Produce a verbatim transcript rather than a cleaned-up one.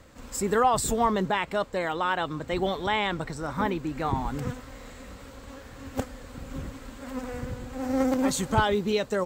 See, they're all swarming back up there, a lot of them, but they won't land because of the honeybee gone. I should probably be up there